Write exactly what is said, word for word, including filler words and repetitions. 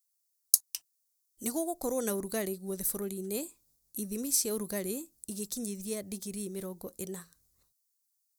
Nĩguo gũkorwo na ũrugarĩ guothe bũrũri-inĩ, ithimi cia ũrugarĩ igĩkinyĩria digirii mĩrongo ĩna.